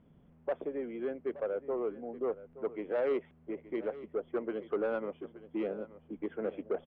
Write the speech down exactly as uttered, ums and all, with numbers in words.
va a ser evidente para todo el mundo lo que ya es, es que la situación venezolana no se sostiene y que es una situación